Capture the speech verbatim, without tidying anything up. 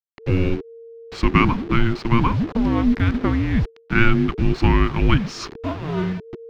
Savannah, hey Savannah. Hello, I'm good, how are you? And also Elise.